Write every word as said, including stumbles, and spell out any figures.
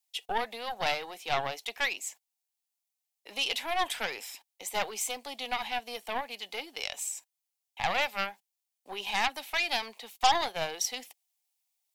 or do away with Yahweh's decrees. The eternal truth is that we simply do not have the authority to do this. However, we have the freedom to follow those who think